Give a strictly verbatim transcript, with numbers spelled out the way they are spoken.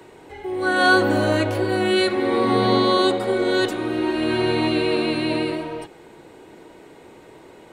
Well, the claymore could